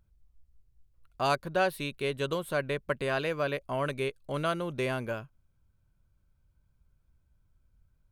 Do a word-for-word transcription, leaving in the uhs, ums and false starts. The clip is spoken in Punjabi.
ਆਖਦਾ ਸੀ ਕਿ ਜਦੋਂ ਸਾਡੇ ਪਟਿਆਲੇ ਵਾਲੇ ਆਉਣਗੇ ਉਨ੍ਹਾਂ ਨੂੰ ਦਿਆਂਗਾ.